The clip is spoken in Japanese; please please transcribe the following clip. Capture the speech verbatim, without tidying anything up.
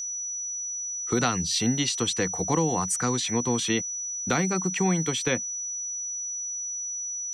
普段心理師として心を扱う仕事をし、大学教員として